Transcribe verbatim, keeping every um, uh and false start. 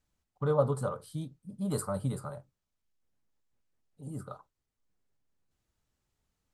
これはどっちだろう。ひ、いいですかね、ひですかね。いいですか。